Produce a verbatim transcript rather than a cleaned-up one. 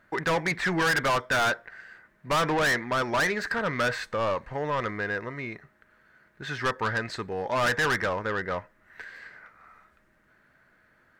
Don't be too worried about that. By the way, my lighting's kind of messed up. Hold on a minute. Let me... This is reprehensible. Alright, there we go. There we go.